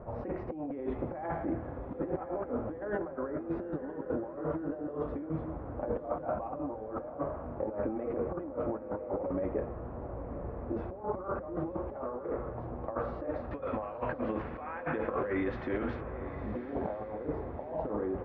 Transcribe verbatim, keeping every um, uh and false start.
sixteen gauge capacity. But if I want to vary my radiuses a little bit larger than those tubes, I drop that bottom roller down, and I can make it pretty much whatever I want to make it. This four footer comes with counterweight. Our six foot model comes with five different radius tubes. Dual counterweights, also rated